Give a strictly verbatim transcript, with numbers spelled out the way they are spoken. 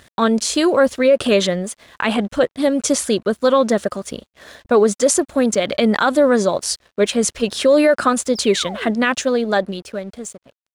On two or three occasions, I had put him to sleep with little difficulty, but was disappointed in other results which his peculiar constitution had naturally led me to anticipate.